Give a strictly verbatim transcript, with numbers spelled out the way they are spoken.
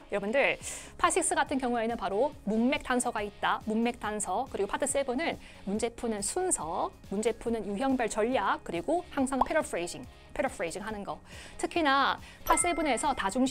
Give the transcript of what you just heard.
여러분들 파식스 같은 경우에는 바로 문맥 단서가 있다. 문맥 단서. 그리고 파트 세븐은 문제 푸는 순서, 문제 푸는 유형별 전략, 그리고 항상 패러프레이징, 패러프레이징 하는 거. 특히나 파트 세븐에서 다중시